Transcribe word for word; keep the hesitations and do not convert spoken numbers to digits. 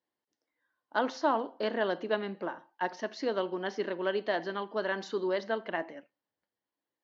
El sòl és relativament pla, a excepció d'algunes irregularitats en el quadrant sud-oest del cràter.